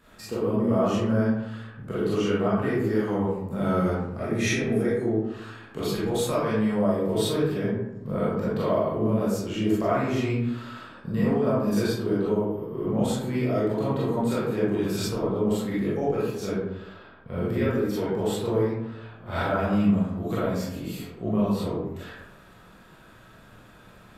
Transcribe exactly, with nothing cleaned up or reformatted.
Si to veľmi vážime, pretože napriek jeho aj vyššiemu veku, proste postaveniu aj vo svete, tento umelec žije v Paríži, neúnavne cestuje do Moskvy a aj po tomto koncerte bude cestovať do Moskvy, kde opäť chce vyjadriť svoj postoj hraním ukrajinských umelcov.